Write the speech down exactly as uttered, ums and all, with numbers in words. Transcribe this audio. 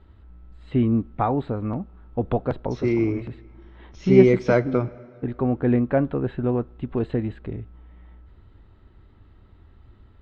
sin pausas, ¿no? O pocas pausas, como Sí, dices. Sí, sí, ese es el, exacto. el como que el encanto de ese logotipo de series que